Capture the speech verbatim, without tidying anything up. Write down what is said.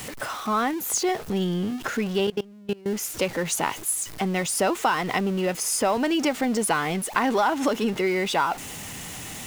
constantly creating new sticker sets, and they're so fun. I mean, you have so many different designs. I love looking through your shop.